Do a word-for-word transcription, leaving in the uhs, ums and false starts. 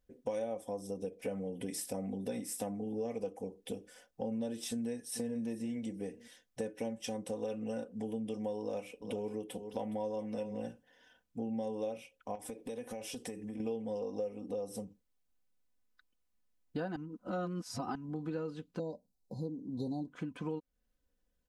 Bayağı fazla deprem oldu İstanbul'da. İstanbullular da korktu. Onlar için de senin dediğin gibi deprem çantalarını bulundurmalılar. Doğru toplanma alanlarını bulmalılar. Afetlere karşı tedbirli olmaları lazım. Yani en- en- bu birazcık da hem genel kültür